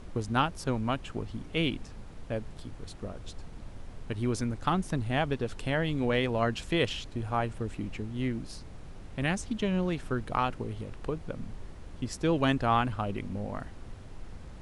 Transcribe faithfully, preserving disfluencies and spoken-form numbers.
It was not so much what he ate that the keepers grudged, but he was in the constant habit of carrying away large fish to hide for future use, and as he generally forgot where he had put them, he still went on hiding more.